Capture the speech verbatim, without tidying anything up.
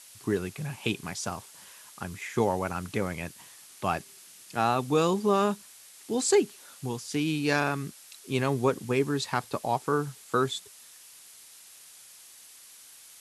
really gonna hate myself, I'm sure, when I'm doing it. But uh, we'll uh, we'll see. We'll see. Um, you know what waivers have to offer first